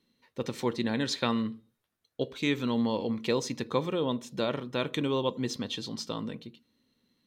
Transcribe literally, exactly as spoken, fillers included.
dat de forty-niners gaan opgeven om, uh, om Kelsey te coveren, want daar, daar kunnen wel wat mismatches ontstaan, denk ik.